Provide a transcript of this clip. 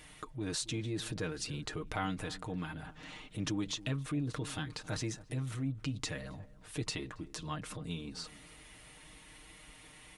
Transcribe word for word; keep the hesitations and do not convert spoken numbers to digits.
with a studious fidelity to a parenthetical manner, into which every little fact, that is, every detail, fitted with delightful ease.